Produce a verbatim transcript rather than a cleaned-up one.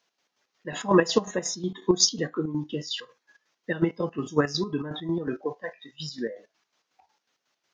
La formation facilite aussi la communication, permettant aux oiseaux de maintenir le contact visuel.